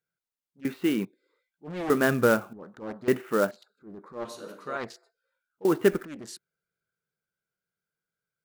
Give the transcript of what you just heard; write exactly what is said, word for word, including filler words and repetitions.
You see, when we remember what God did for us through the cross of Christ, what was typically displayed